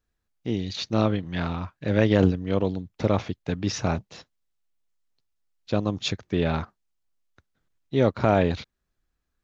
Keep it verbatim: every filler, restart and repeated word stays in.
Hiç ne yapayım ya. Eve geldim yoruldum trafikte bir saat. Canım çıktı ya. Yok hayır.